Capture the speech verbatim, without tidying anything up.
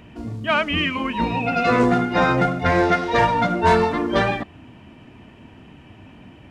Я милую.